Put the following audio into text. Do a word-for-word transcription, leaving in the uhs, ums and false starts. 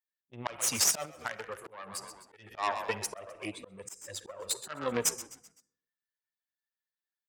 You might see some kind of reforms that involve things like age limits as well as term limits.